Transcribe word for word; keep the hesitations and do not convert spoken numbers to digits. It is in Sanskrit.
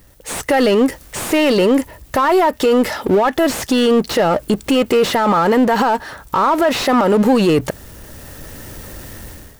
Sculling, selling, kayaking, water skiing च इत्येतेषाम् आनन्दः आवर्षम् अनुभूयेत।